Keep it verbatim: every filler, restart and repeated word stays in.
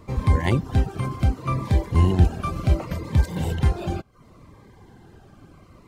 right? Mm.